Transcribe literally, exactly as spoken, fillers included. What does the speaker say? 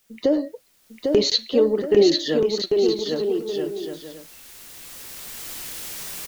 és qui l'organitza.